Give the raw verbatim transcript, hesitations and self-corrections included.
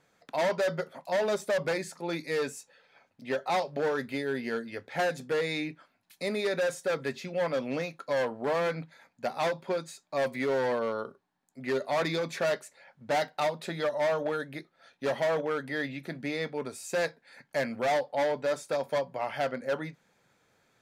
All that all that stuff basically is your outboard gear, your your patch bay, any of that stuff that you want to link or run the outputs of your your audio tracks back out to your hardware your hardware gear. You can be able to set and route all that stuff up by having every